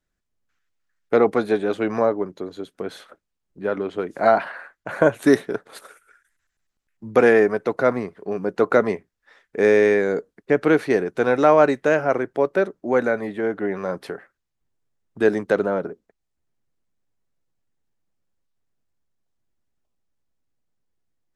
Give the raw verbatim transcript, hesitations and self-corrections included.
Pero pues ya, ya soy mago, entonces pues ya lo soy. Ah, sí. Breve, me toca a mí, uh, me toca a mí. Eh, ¿qué prefiere? ¿Tener la varita de Harry Potter o el anillo de Green Lantern? De Linterna Verde.